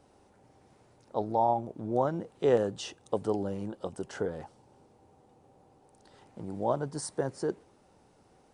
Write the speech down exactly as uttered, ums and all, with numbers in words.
along one edge of the lane of the tray. And you want to dispense it